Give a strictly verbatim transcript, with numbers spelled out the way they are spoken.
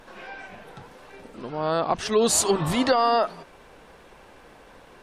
Nochmal Abschluss und wieder